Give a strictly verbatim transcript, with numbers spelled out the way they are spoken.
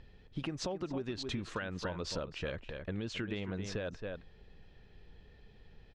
He consulted with his two friends on the subject, and Mister Damon said,